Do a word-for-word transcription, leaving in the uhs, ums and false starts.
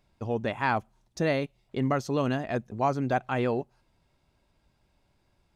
the hold they have today in Barcelona at wasm dot i o.